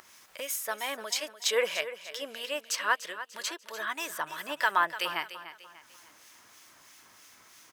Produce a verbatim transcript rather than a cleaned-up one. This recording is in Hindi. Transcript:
इस समय मुझे चिढ़ है कि मेरे छात्र मुझे पुराने जमाने का मानते हैं।